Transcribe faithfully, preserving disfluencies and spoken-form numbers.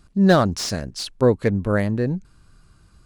"Nonsense," broke in Brandon.